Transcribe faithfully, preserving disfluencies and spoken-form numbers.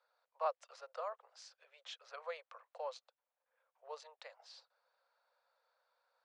but the darkness which the vapor caused was intense.